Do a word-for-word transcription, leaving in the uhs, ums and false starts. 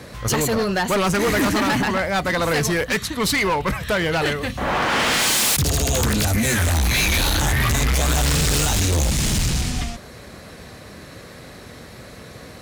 La segunda. La segunda bueno, sí. la segunda casa de Gata que la recibe. Exclusivo, pero está bien, dale. Por la Mega. Ataca la radio.